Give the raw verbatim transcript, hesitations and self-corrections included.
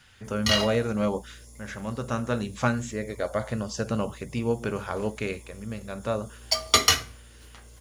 Tobey Maguire de nuevo. Me remonto tanto a la infancia que capaz que no sea tan objetivo, pero es algo que, que a mí me ha encantado.